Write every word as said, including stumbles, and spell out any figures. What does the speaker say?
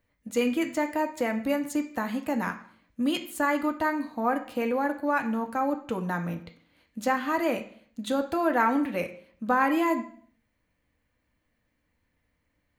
ᱡᱮᱜᱮᱫ ᱡᱟᱠᱟᱛ ᱪᱟᱢᱯᱤᱭᱚᱱᱥᱤᱯ ᱛᱟᱦᱮᱸ ᱠᱟᱱᱟ ᱢᱤᱛ ᱥᱟᱭ ᱜᱚᱴᱟᱝ ᱦᱚᱲ ᱠᱷᱮᱞᱣᱟᱲ ᱠᱚᱣᱟᱜ ᱱᱚᱠᱼᱟᱣᱩᱴ ᱴᱩᱨᱱᱟᱢᱮᱱᱴ, ᱡᱟᱦᱟᱸ ᱨᱮ ᱡᱚᱛᱚ ᱨᱟᱣᱩᱱᱰ ᱨᱮ ᱵᱟᱨᱭᱟ